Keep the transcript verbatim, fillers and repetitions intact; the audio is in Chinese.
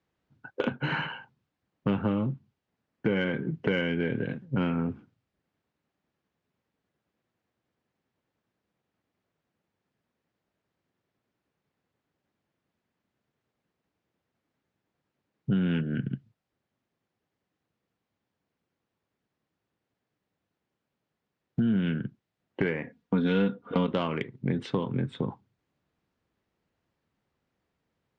嗯哼，对对对对，嗯。嗯。嗯，对，我觉得很有道理，没错没错。